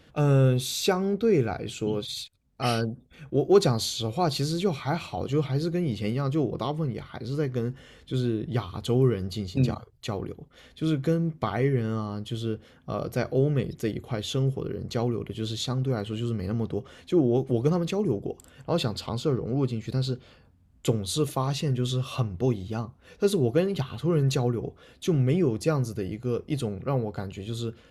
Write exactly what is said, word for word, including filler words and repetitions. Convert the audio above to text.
嗯，相对来说，嗯，我我讲实话，其实就还好，就还是跟以前一样，就我大部分也还是在跟就是亚洲人进行交嗯交流，就是跟白人啊，就是呃在欧美这一块生活的人交流的，就是相对来说就是没那么多。就我我跟他们交流过，然后想尝试融入进去，但是总是发现就是很不一样。但是我跟亚洲人交流就没有这样子的一个一种让我感觉就是